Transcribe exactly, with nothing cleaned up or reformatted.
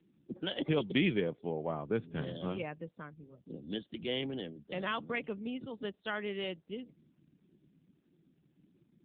He'll be there for a while this time. Yeah, huh? yeah this time he will. Yeah, missed the game and everything. An outbreak of measles that started at Disney.